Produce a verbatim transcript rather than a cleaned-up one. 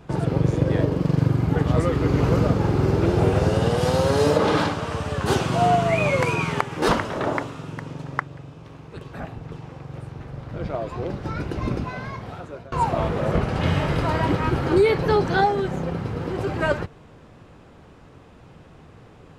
Нет, so groß!